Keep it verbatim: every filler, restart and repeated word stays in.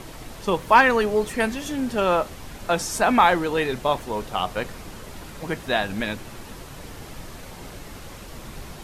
So finally, we'll transition to a semi-related Buffalo topic. We'll get to that in a minute.